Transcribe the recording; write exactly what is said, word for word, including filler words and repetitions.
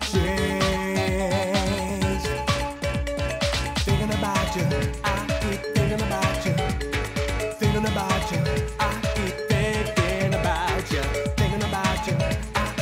change. Thinking about you, I keep thinking about you. Thinking about you, I keep thinking about you. Thinking about you.